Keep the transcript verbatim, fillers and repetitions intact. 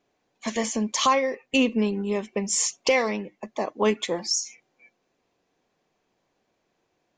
For this entire evening you have been staring at that waitress.